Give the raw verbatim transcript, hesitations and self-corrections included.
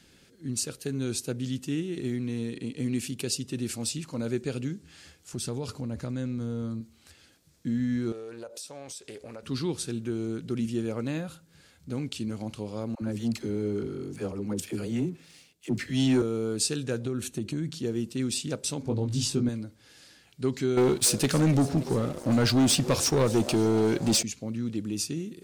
une certaine stabilité et une, et une efficacité défensive qu'on avait perdue. Il faut savoir qu'on a quand même euh, eu euh, l'absence, et on a toujours celle de, d'Olivier Werner, donc qui ne rentrera à mon avis que vers le mois de février, et puis euh, celle d'Adolphe Tekeux qui avait été aussi absent pendant dix semaines. Donc euh, c'était quand même beaucoup, quoi. On a joué aussi parfois avec euh, des suspendus ou des blessés.